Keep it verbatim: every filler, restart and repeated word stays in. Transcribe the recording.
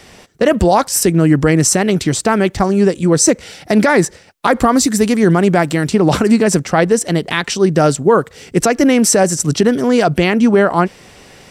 Then it blocks the signal your brain is sending to your stomach telling you that you are sick. And guys, I promise you, because they give you your money back guaranteed, a lot of you guys have tried this and it actually does work. It's like the name says, it's legitimately a band you wear on